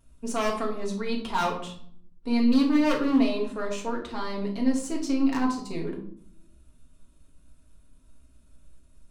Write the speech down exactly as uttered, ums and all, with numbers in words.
Saw from his reed couch, the inebriate remained for a short time in a sitting attitude.